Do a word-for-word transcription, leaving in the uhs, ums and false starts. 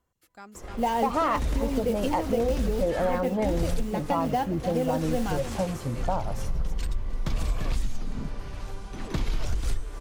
Perhaps we could meet at the Institute around noon and find a few things I need to attend to first.